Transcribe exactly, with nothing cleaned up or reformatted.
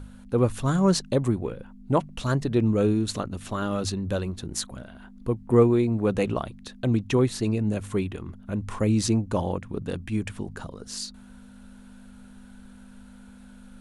There were flowers everywhere, not planted in rows like the flowers in Bellington Square, but growing where they liked and rejoicing in their freedom and praising God with their beautiful colours.